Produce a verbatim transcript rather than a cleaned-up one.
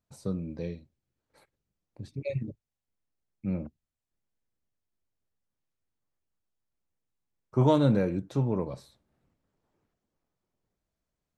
갔었는데 또 시간이 응. 그거는 내가 유튜브로 봤어.